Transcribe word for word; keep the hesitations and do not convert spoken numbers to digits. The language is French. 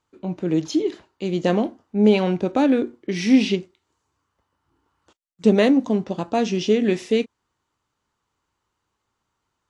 On peut le dire, évidemment, mais on ne peut pas le juger. De même qu'on ne pourra pas juger le fait